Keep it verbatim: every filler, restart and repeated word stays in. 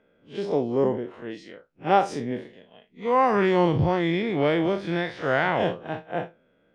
Just a little bit crazier. Not significantly. You're already on the plane anyway. What's an extra hour?